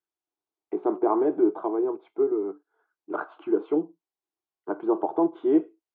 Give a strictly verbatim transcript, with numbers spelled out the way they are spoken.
Et ça me permet de travailler un petit peu le l'articulation la plus importante qui est